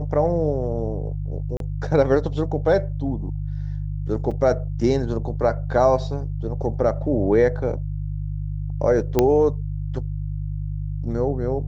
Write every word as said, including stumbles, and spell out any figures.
comprar um, um, um... Na verdade, eu tô precisando comprar é tudo. Precisando comprar tênis, precisando comprar calça, precisando comprar cueca. Olha, eu tô, tô... Meu, meu